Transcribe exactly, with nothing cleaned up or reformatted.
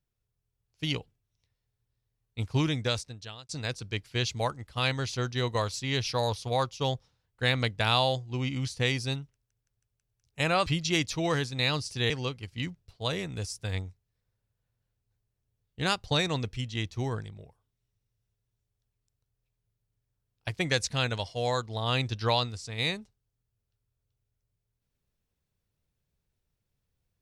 field, including Dustin Johnson. That's a big fish. Martin Keimer, Sergio Garcia, Charles Schwartzel, Graham McDowell, Louis Oosthuizen. And uh, P G A Tour has announced today, look, if you play in this thing, you're not playing on the P G A Tour anymore. I think that's kind of a hard line to draw in the sand.